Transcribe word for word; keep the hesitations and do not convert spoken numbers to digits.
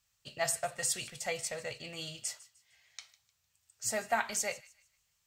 sweetness of the sweet potato that you need. So that is it